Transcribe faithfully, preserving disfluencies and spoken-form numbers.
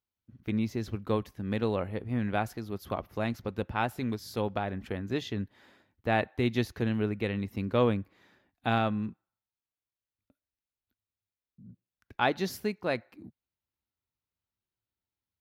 Vinicius would go to the middle, or him and Vasquez would swap flanks, but the passing was so bad in transition that they just couldn't really get anything going. Um, I just think like